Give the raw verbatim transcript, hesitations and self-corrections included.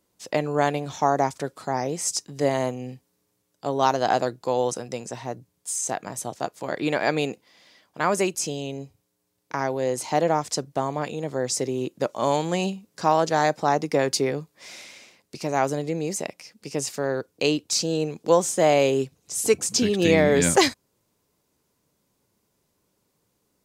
and running hard after Christ than a lot of the other goals and things I had set myself up for. You know, I mean, when I was eighteen, I was headed off to Belmont University, the only college I applied to go to, because I was going to do music. Because for eighteen, we'll say sixteen, sixteen years, yeah.